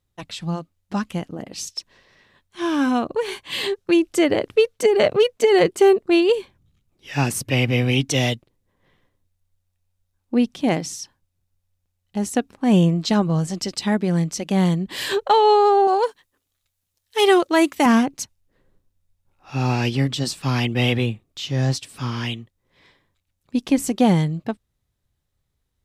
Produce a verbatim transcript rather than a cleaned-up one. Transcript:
Sexual bucket list. Oh, we did it. We did it. We did it, didn't we? Yes, baby, we did. We kiss as the plane jumbles into turbulence again. Oh, I don't like that. Ah, uh, you're just fine, baby. Just fine. We kiss again, but